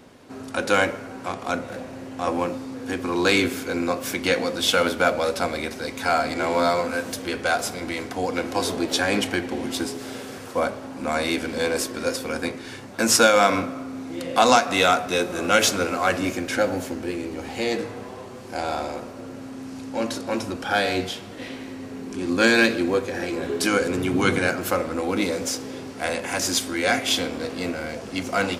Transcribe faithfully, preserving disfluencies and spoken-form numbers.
I don't. I, I, I want people to leave and not forget what the show is about by the time they get to their car. You know, I want it to be about something, be important, and possibly change people, which is quite naive and earnest, but that's what I think. And so um, I like the, uh, the the notion that an idea can travel from being in your head uh, onto onto the page. You learn it, you work out how you're going to do it, and then you work it out in front of an audience, and it has this reaction that, you know, you've only